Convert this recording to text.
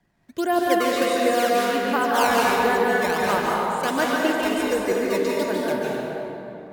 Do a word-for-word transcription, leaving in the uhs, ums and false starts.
पुरा प्रदेशस्य विविधाः समष्टिसंस्कृतिं रचितवन्तः।